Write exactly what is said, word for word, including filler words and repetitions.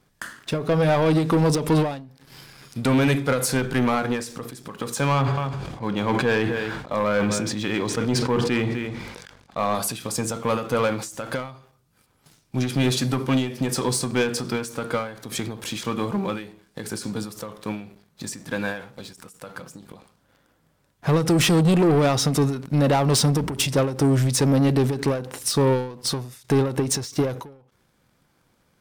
Čau Kami, ahoj, děkuji moc za pozvání. Dominik pracuje primárně s profi sportovcema, hodně hokej, ale myslím si, že i ostatní sporty. A jsi vlastně zakladatelem Staka. Můžeš mi ještě doplnit něco o sobě, co to je Staka, jak to všechno přišlo dohromady, jak jsi vůbec dostal k tomu, že jsi trenér a že ta Staka vznikla? Hele, to už je hodně dlouho, já jsem to, nedávno jsem to počítal, je to už víceméně devět let, co, co v téhletej cestě jako